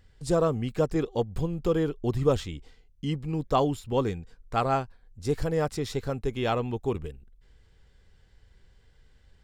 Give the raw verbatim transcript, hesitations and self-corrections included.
যারা মীকাতের অভ্যন্তরের অধিবাসী ইবনু তাঊস বলেন, তারা যেখানে আছে সেখান থেকেই আরম্ভ করবেন।